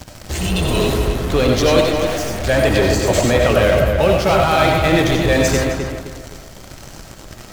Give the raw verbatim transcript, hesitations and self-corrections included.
To enjoy the advantages of Metal Air ultra high energy density